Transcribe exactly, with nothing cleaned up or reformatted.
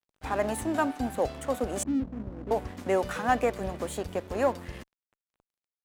바람이 순간 풍속, 초속 이십미터 내외로 매우 강하게 부는 곳이 있겠고요.